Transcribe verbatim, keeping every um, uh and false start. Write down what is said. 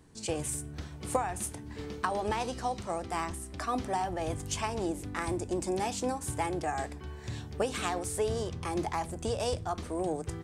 First, our medical products comply with Chinese and international standards. We have C E and F D A approved